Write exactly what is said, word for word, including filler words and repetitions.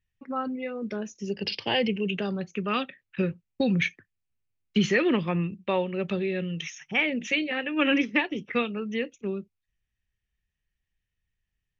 waren wir und da ist diese Kathedrale, die wurde damals gebaut. Hä, komisch. Die ist selber noch am Bauen, reparieren. Und ich so, hä, in zehn Jahren immer noch nicht fertig geworden. Was ist jetzt los?